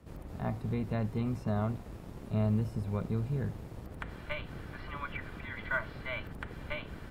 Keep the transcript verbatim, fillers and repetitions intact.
activate that ding sound, and this is what you'll hear.